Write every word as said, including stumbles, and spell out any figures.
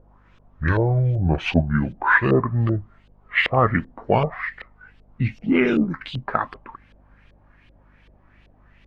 Miał na sobie obszerny, szary płaszcz i wielki kaptur.